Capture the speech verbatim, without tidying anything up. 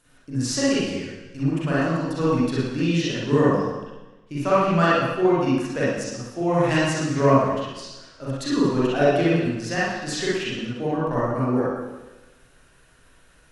In the second year, in which my uncle Toby took Liege and Rurland, he thought he might afford the expense of four handsome drawbridges, of two of which I have given an exact description in the former part of my work.